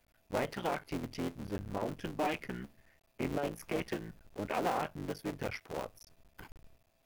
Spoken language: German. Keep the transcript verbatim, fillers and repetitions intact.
Weitere Aktivitäten sind Mountainbiken, Inlineskaten und alle Arten des Wintersports.